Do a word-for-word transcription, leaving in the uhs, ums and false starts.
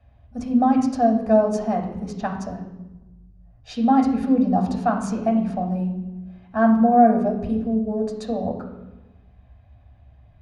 But he might turn the girl's head with his chatter. She might be fool enough to fancy any folly, and moreover people would talk.